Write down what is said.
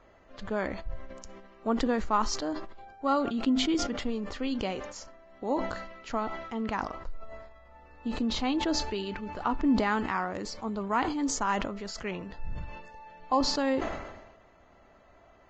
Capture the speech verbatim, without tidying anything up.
to go. Want to go faster? Well, you can choose between three gaits: walk, trot and gallop. You can change your speed with the up and down arrows on the right hand side of your screen. Also,